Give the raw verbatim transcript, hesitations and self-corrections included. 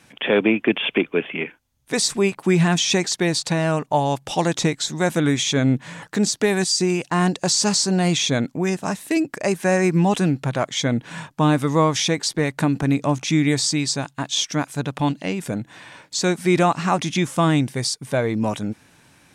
Toby, good to speak with you. This week we have Shakespeare's tale of politics, revolution, conspiracy and assassination with, I think, a very modern production by the Royal Shakespeare Company of Julius Caesar at Stratford-upon-Avon. So, Vidar, how did you find this very modern?